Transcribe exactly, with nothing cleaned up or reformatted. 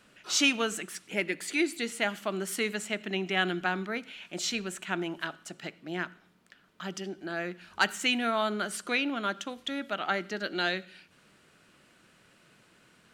She was had excused herself from the service happening down in Bunbury, and she was coming up to pick me up. I didn't know. I'd seen her on a screen when I talked to her, but I didn't know